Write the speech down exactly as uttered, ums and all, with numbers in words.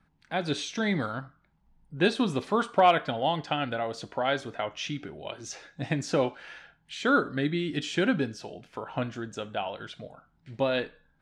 as a streamer, this was the first product in a long time that I was surprised with how cheap it was. And so, sure, maybe it should have been sold for hundreds of dollars more. But